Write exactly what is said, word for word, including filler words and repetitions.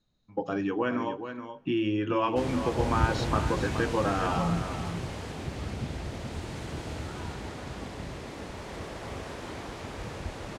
un bocadillo bueno, bueno y lo hago un poco más, más potente para...